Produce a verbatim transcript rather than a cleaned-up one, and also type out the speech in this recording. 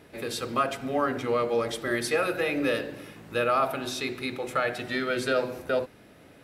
It's a much more enjoyable experience. The other thing that, that I often see people try to do is they'll, they'll